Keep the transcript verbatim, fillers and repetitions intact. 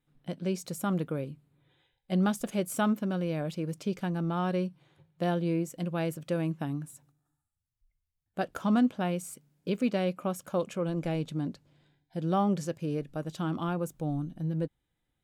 at least to some degree, and must have had some familiarity with tikanga Māori values and ways of doing things. But commonplace, everyday cross-cultural engagement had long disappeared by the time I was born in the mid